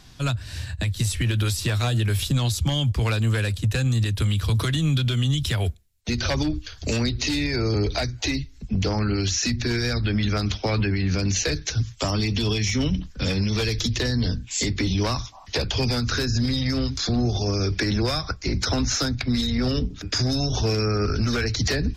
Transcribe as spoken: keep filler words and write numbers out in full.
qui suit le dossier rail et le financement pour la Nouvelle-Aquitaine. Il est au micro-colline de Dominique Hérault. Des travaux ont été euh, actés dans le C P E R deux mille vingt-trois deux mille vingt-sept par les deux régions, euh, Nouvelle-Aquitaine et Pays de Loire. quatre-vingt-treize millions pour euh, Pays de Loire et trente-cinq millions pour euh, Nouvelle-Aquitaine.